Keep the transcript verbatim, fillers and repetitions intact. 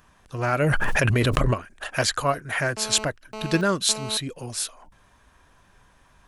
The latter had made up her mind, as Carton had suspected, to denounce Lucy also.